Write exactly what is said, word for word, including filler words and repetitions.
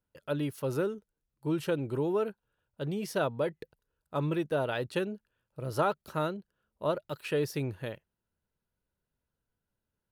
अली फ़ज़ल, Gulshan Grover, Anisa but, Amrita Raichand, Razzaq Khan और अक्षय सिंह हैं।